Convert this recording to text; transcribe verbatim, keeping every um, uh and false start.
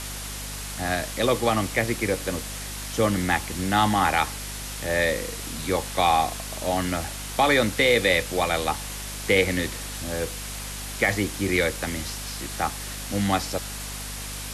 Elokuvan on käsikirjoittanut John McNamara, joka on paljon T V-puolella tehnyt käsikirjoittamista, muun muassa